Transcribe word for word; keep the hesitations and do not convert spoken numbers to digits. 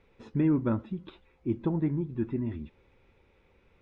Sméobinthique est endémique de Tenerife.